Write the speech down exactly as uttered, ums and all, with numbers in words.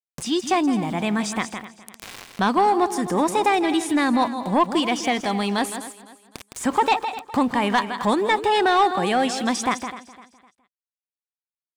じいちゃんになられました。孫を持つ同世代のリスナーも多くいらっしゃると思います。そこで今回はこんなテーマをご用意しました。